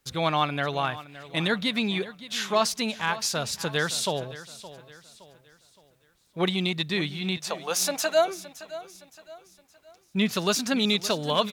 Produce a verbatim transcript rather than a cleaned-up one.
is going on in their life, and they're giving you trusting access to their soul. What do you need to do? You need to listen to them. You need to listen to them. You need to love